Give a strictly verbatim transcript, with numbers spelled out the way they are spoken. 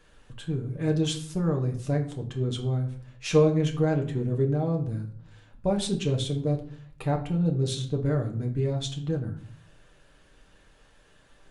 Two, Ed is thoroughly thankful to his wife, showing his gratitude every now and then by suggesting that Captain and Missus De Baron may be asked to dinner.